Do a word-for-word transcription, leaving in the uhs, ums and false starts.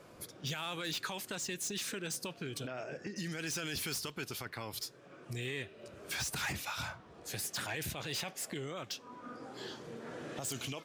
Ja, aber ich kaufe das jetzt nicht für das Doppelte. Na, ihm hätte ich es ja nicht fürs Doppelte verkauft. Nee. Fürs Dreifache. Fürs Dreifache, ich hab's gehört. Hast du einen Knopf